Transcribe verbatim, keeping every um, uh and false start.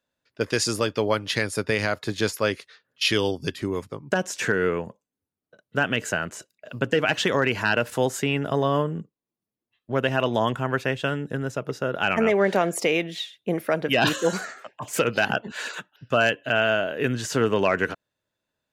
that this is like the one chance that they have to just like chill the two of them. That's true. That makes sense. But they've actually already had a full scene alone where they had a long conversation in this episode. I don't and know. And they weren't on stage in front of yeah. people. Also that. But uh, in just sort of the larger